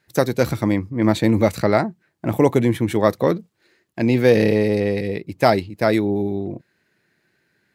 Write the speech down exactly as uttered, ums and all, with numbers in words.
קצת יותר חכמים ממה שהיינו בהתחלה, אנחנו לא כותבים שום שורת קוד, אני ואיתי, איתי הוא